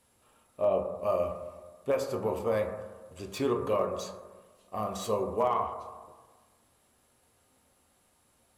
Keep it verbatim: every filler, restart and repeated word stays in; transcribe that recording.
uh, uh, festival thing, the Tulip Gardens. Um, so wow.